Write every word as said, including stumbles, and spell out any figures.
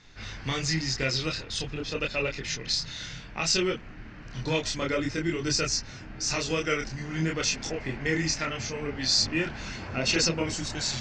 მანძილის გაზრდა სოფლებსა და ქალაქებს შორის. ასევე გვაქვს მაგალითები, როდესაც საზღვარგარეთ მივლინებაში მყოფი მერიის თანამშრომლების მიერ შესაბამის უწყის